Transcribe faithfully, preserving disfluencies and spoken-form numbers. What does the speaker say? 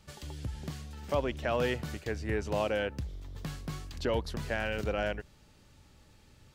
Probably Kelly, because he has a lot of jokes from Canada that I understand.